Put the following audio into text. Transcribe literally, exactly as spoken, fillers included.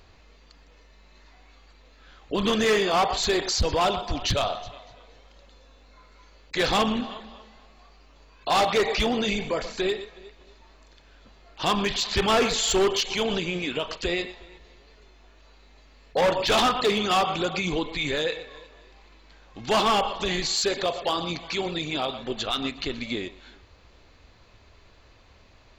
उन्होंने आपसे एक सवाल पूछा कि हम आगे क्यों नहीं बढ़ते, हम इज्तिमाई सोच क्यों नहीं रखते, और जहां कहीं आग लगी होती है वहां अपने हिस्से का पानी क्यों नहीं आग बुझाने के लिए